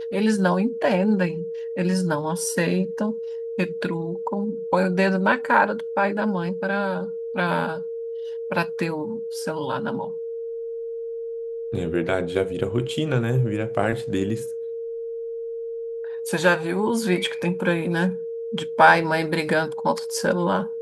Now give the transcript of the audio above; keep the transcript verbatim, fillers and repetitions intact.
Eles não entendem, eles não aceitam, retrucam, põe o dedo na cara do pai e da mãe para para para ter o celular na mão. É verdade, já vira rotina, né? Vira parte deles. Você já viu os vídeos que tem por aí, né? De pai e mãe brigando por conta de celular?